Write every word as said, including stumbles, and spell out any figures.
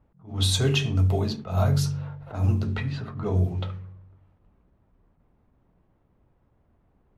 who was searching the boys' bags, found the piece of gold.